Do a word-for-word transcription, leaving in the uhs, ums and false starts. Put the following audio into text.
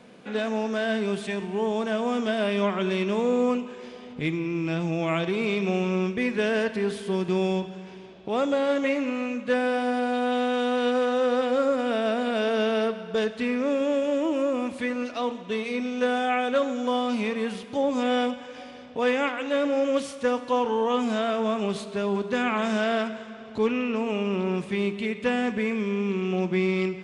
يعلم ما يسرون وما يعلنون إنه عليم بذات الصدور وما من دابة في الأرض إلا على الله رزقها ويعلم مستقرها ومستودعها كل في كتاب مبين.